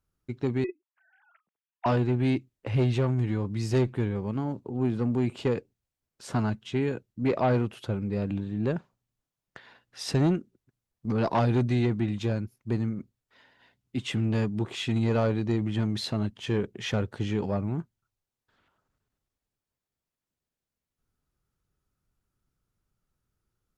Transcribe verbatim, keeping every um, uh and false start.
Kesinlikle bir ayrı bir heyecan veriyor, bir zevk veriyor bana. O yüzden bu iki sanatçıyı bir ayrı tutarım diğerleriyle. Senin böyle ayrı diyebileceğin, benim içimde bu kişinin yeri ayrı diyebileceğin bir sanatçı, şarkıcı var mı?